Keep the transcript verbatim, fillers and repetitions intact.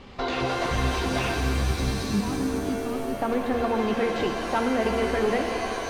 தமிழ்ச்சங்கமம் நிகழ்ச்சி தமிழ் அறிஞர்களுடன்